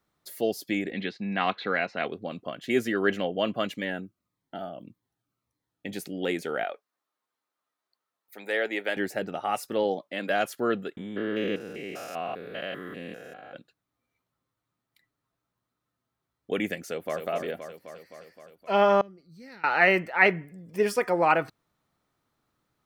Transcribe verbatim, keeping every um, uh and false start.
full speed and just knocks her ass out with one punch. He is the original One Punch Man, um, and just lays her out. From there, the Avengers head to the hospital, and that's where the What do you think so far, so Fabio? Far, so far, so far, so far. Um, yeah, I, I, there's like a lot of